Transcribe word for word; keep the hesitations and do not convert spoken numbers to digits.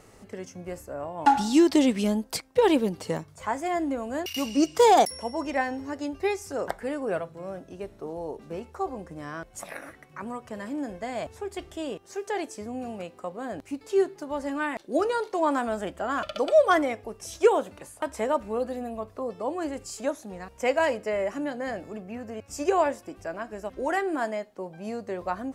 이벤트를 준비했어요. 미우들을 위한 특별 이벤트야. 자세한 내용은 요 밑에 더보기란 확인 필수. 그리고 여러분 이게 또 메이크업은 그냥 쫙 아무렇게나 했는데 솔직히 술자리 지속용 메이크업은 뷰티 유튜버 생활 오 년 동안 하면서 있잖아. 너무 많이 했고 지겨워 죽겠어. 제가 보여드리는 것도 너무 이제 지겹습니다. 제가 이제 하면은 우리 미우들이 지겨워할 수도 있잖아. 그래서 오랜만에 또 미우들과 함께